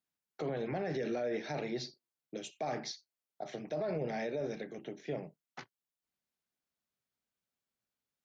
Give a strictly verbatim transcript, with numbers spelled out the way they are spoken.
Con el mánager Larry Harris, los Bucks afrontaban una era de reconstrucción.